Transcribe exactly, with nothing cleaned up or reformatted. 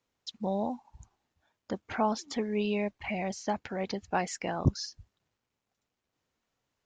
Small, the posterior pair separated by scales.